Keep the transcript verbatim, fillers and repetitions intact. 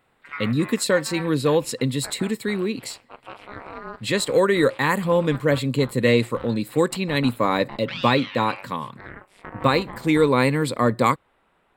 And you could start seeing results in just two to three weeks. Just order your at-home impression kit today for only fourteen ninety-five at Byte dot com. Byte clear liners are doc-